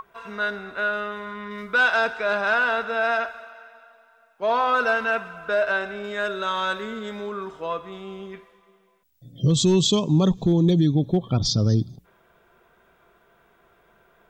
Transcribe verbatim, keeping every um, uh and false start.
من أنبأك هذا قال نبأني العليم الخبير xusuuso markuu nebigu ku qarsaday